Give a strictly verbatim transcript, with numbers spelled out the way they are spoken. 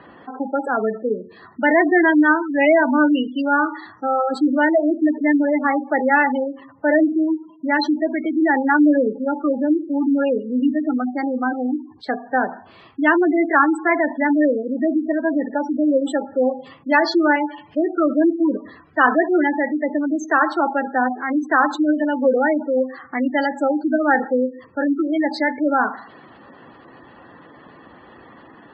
खूपच आवडते. बऱ्याच जणांना वेळेअभावी किंवा शिजवायला येत नसल्यामुळे हा एक पर्याय आहे, परंतु या शीतपेटीतील अन्नामुळे किंवा फ्रोझन फूडमुळे विविध समस्या निर्माण होऊ शकतात. यामध्ये ट्रान्स फॅट असल्यामुळे हृदयविकाराचा झटका सुद्धा येऊ शकतो. याशिवाय हे फ्रोझन फूड ताजं ठेवण्यासाठी त्याच्यामध्ये स्टार्च वापरतात आणि स्टार्चमुळे त्याला गोडवा येतो आणि त्याला चव सुद्धा वाढते. परंतु हे लक्षात ठेवा,